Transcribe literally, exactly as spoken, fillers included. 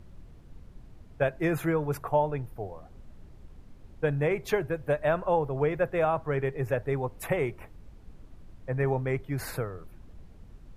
that Israel was calling for. The nature, that the M O, the way that they operated is that they will take and they will make you serve.